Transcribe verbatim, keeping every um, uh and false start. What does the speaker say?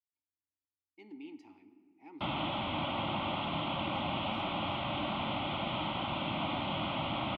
In the meantime, Amazon